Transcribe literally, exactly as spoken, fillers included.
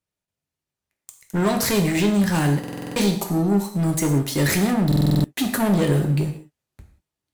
L'entrée du général Héricourt n'interrompit rien de piquant dialogue.